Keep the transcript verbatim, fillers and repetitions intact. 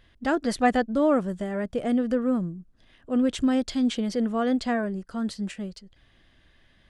doubtless by that door over there at the end of the room, on which my attention is involuntarily concentrated.